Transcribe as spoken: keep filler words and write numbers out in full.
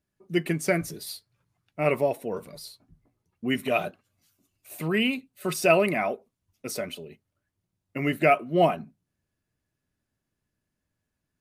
the consensus out of all four of us. We've got three for selling out, essentially, and we've got one